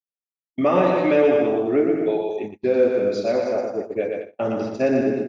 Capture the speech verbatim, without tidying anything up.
Mike Melville grew up in Durban, South Africa, and attended